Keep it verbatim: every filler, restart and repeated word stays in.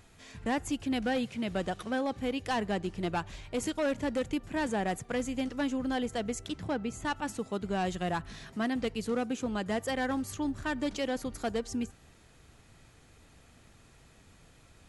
რაც იქნება, იქნება და ყველაფერი კარგად იქნება. ეს იყო ერთადერთი ფრაზა, რაც პრეზიდენტმა ჟურნალისტების კითხვების საპასუხოდ გააჟღერა. მანამდე კი ზურაბიშვილმა დაწერა, რომ სრულ მხარდაჭერას უცხადებს მის